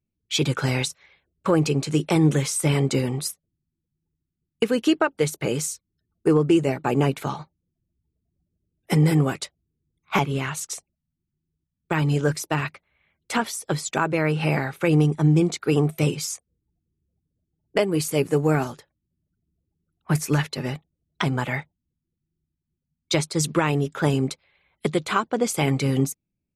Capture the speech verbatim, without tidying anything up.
she declares, pointing to the endless sand dunes. If we keep up this pace, we will be there by nightfall. And then what? Hattie asks. Bryony looks back, tufts of strawberry hair framing a mint-green face. Then we save the world. What's left of it, I mutter. Just as Bryony claimed, at the top of the sand dunes,